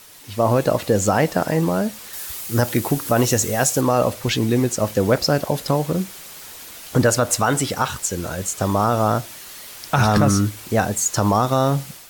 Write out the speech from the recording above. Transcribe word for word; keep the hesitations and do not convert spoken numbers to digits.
Ich war heute auf der Seite einmal und habe geguckt, wann ich das erste Mal auf Pushing Limits auf der Website auftauche. Und das war zwanzig achtzehn, als Tamara, Ach, krass. Ähm, ja, als Tamara